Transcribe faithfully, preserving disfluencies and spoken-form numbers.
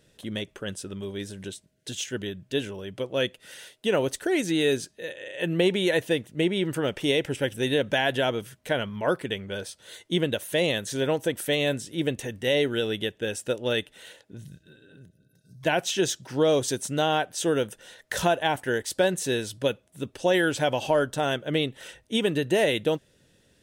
you make prints of the movies, are just distributed digitally. But like, you know, what's crazy is, and maybe I think maybe even from a P A perspective, they did a bad job of kind of marketing this even to fans, because I don't think fans even today really get this, that like th- that's just gross. It's not sort of cut after expenses, but the players have a hard time. I mean, even today, don't